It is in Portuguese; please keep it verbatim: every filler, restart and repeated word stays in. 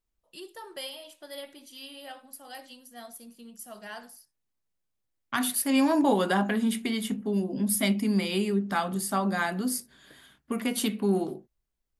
E também a gente poderia pedir alguns salgadinhos, né? Um centrinho de salgados. Acho que seria uma boa. Dá pra gente pedir, tipo, um cento e meio e tal de salgados. Porque, tipo,